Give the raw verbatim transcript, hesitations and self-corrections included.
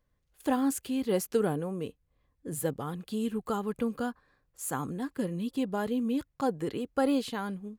France کے ریستورانوں میں زبان کی رکاوٹوں کا سامنا کرنے کے بارے میں قدرے پریشان ہوں۔